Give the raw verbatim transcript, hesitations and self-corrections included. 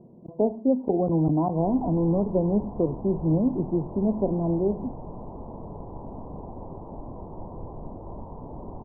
L'espècie fou anomenada en honor de Néstor Kirchner i Cristina Fernández.